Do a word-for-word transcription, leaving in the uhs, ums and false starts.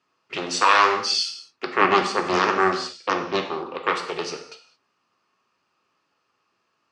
in science, the produce of the animals and people across the desert.